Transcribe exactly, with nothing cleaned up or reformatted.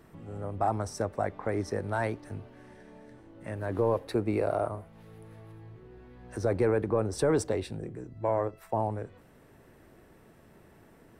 And I'm by myself like crazy at night, and and I go up to the, uh, as I get ready to go into the service station, the bar phone,